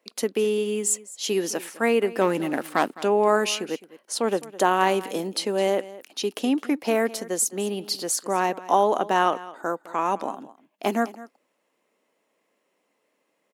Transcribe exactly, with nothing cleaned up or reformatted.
to bees. She was afraid of going in her front door. She would sort of dive into it. She came prepared to this meeting to describe all about her problem. And her